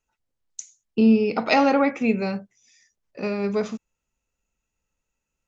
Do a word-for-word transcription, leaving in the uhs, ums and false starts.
E opa, ela era bem querida, uh, bué